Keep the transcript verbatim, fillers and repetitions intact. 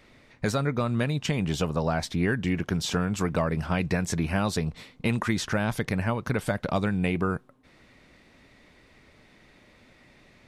has undergone many changes over the last year due to concerns regarding high-density housing, increased traffic, and how it could affect other neighbor